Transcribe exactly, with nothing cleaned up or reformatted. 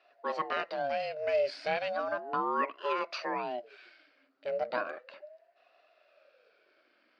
was about to leave me sitting on a bird in a tree in the dark.